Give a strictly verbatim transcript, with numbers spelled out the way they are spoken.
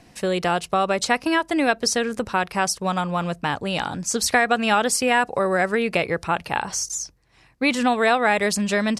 Philly Dodgeball by checking out the new episode of the podcast One-on-One with Matt Leon. Subscribe on the Odyssey app or wherever you get your podcasts. Regional rail riders in Germantown